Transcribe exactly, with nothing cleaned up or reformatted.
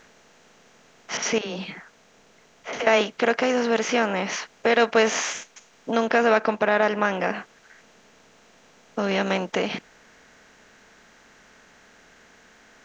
Sí, sí hay, creo que hay dos versiones, pero pues nunca se va a comparar al manga, obviamente.